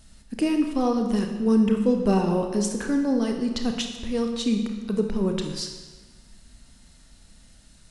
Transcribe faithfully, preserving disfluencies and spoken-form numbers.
Again followed that wonderful bow as the colonel lightly touched the pale cheek of the poetess.